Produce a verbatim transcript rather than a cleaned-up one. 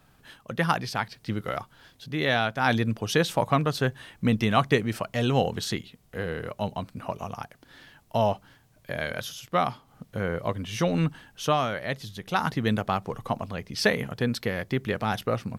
Og det har de sagt, de vil gøre. Så det er, der er lidt en proces for at komme der til, men det er nok det, vi for alvor vil se, øh, om, om den holder eller ej. Og øh, altså, så spørger øh, organisationen, så er de sådan klar, de venter bare på, at der kommer den rigtige sag, og den skal, det bliver bare et spørgsmål